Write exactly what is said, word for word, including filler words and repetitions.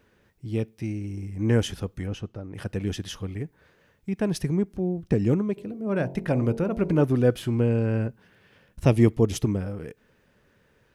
γιατί νέος ηθοποιός όταν είχα τελειώσει τη σχολή. Ήταν η στιγμή που τελειώνουμε και λέμε: ωραία, τι κάνουμε τώρα, πρέπει να δουλέψουμε, θα βιοποριστούμε.